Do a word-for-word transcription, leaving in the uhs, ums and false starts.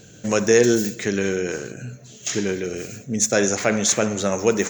modèle que le, que le, le ministère des Affaires municipales nous envoie, des